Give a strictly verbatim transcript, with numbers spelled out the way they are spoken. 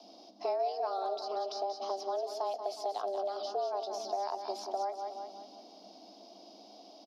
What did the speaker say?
Prairie Ronde Township has one site listed on the National Register of Historic